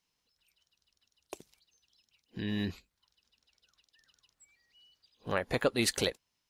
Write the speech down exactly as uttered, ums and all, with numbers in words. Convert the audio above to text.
Hmm. Right, pick up these clips.